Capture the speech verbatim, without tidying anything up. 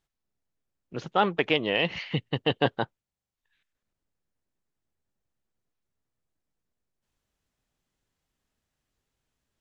No está tan pequeña, ¿eh?